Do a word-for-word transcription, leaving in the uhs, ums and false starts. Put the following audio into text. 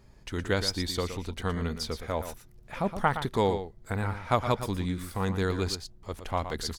to address these social determinants of health. How practical and how helpful do you find their list of topics? Of